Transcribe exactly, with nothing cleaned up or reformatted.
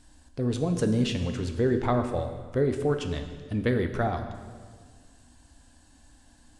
There was once a nation which was very powerful, very fortunate, and very proud.